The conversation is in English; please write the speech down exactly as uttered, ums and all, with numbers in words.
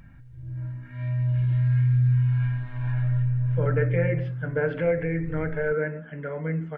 For decades, Ambassador did not have an endowment fund.